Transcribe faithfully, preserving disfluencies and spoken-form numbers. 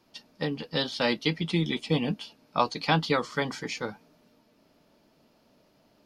and is a Deputy Lieutenant of the County of Renfrewshire.